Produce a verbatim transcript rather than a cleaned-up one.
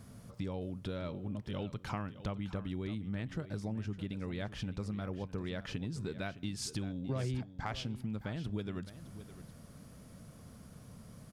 the old, uh, well, not the old, the current W W E mantra. As long as you're getting a reaction, it doesn't matter what the reaction is. That that is still right. passion from the fans, whether it's